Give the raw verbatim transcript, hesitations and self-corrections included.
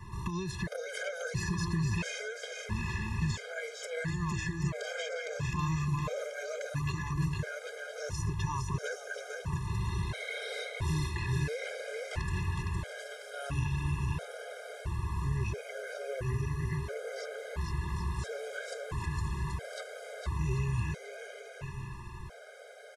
ballistic